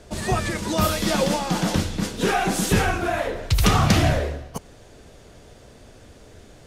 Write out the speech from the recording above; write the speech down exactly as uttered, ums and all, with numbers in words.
Fucking blood and get wild. Yes, Jimmy.